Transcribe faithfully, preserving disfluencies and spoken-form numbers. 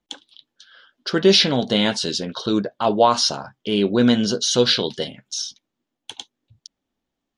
Traditional dances include Awasa, a women's social dance.